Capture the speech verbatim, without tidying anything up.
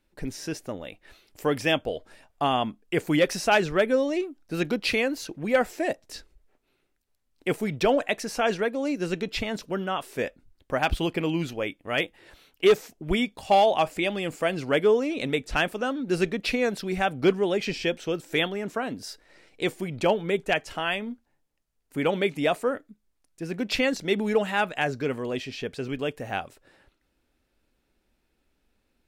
consistently. For example, um, if we exercise regularly, there's a good chance we are fit. If we don't exercise regularly, there's a good chance we're not fit. Perhaps we're looking to lose weight, right? If we call our family and friends regularly and make time for them, there's a good chance we have good relationships with family and friends. If we don't make that time, if we don't make the effort, there's a good chance maybe we don't have as good of relationships as we'd like to have.